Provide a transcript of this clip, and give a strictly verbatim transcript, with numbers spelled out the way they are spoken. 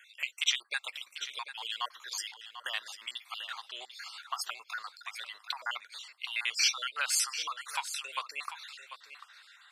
egy kicsit betekintünk abba, hogy a napközi Berlini a leható, aztán utána megyünk tovább, és lesz a második rovatunk,